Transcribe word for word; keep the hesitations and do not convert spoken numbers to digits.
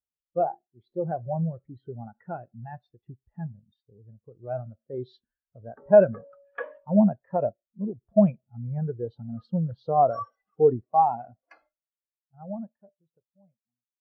But we still have one more piece we want to cut, and that's the two pendants that we're going to put right on the face of that pediment. I want to cut a little point on the end of this. I'm going to swing the saw to forty-five, and I want to cut just a point.